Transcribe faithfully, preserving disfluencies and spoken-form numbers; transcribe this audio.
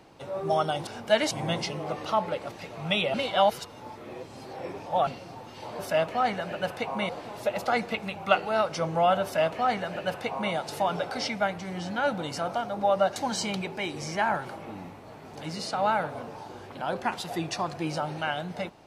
My name. That is, you mentioned the public have picked me out. Me off. Right. Fair play then, but they've picked me. If they pick Nick Blackwell, John Ryder, fair play then, but they've picked me out to find. But Chris Eubank Junior is a nobody, so I don't know why they just want to see him get beat. He's arrogant. He's just so arrogant. You know, perhaps if he tried to be his own man, people.